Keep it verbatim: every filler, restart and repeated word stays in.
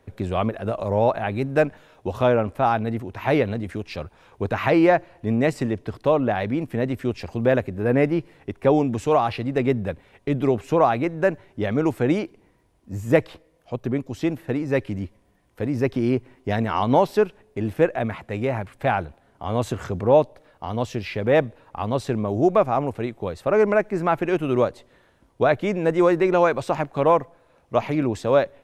ركز وعامل اداء رائع جدا، وخيرا فعل نادي وتحيه لنادي فيوتشر، وتحيه للناس اللي بتختار لاعبين في نادي فيوتشر. خد بالك ده, ده نادي اتكون بسرعه شديده جدا، قدروا بسرعه جدا يعملوا فريق ذكي، حط بين قوسين فريق ذكي. دي فريق ذكي ايه؟ يعني عناصر الفرقه محتاجاها فعلا، عناصر خبرات، عناصر شباب، عناصر موهوبه، فعملوا فريق كويس. فالراجل مركز مع فرقته دلوقتي، واكيد نادي وادي دجله هو هيبقى صاحب قرار رحيله، سواء